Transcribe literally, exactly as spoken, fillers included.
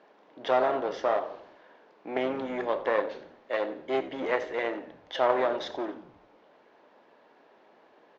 Jalan Besar, Meng Yi Hotel, and A P S N Chaoyang School.